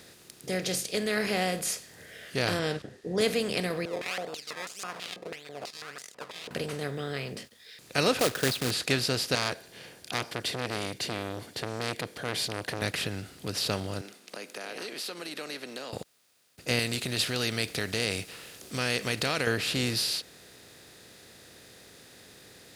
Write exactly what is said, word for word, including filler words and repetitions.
They're just in their heads, yeah. um, living in a reality that's not happening in their mind. I love how Christmas gives us that opportunity to, to make a personal connection with someone like that. Maybe somebody you don't even know. And you can just really make their day. My my daughter, she's